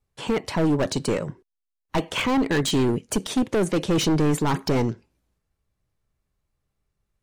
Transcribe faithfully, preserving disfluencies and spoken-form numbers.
can't tell you what to do. I can urge you to keep those vacation days locked in.